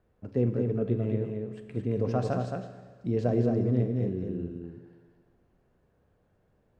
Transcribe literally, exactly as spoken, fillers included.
temple que no tiene, que tiene dos asas, y es ahí donde viene el,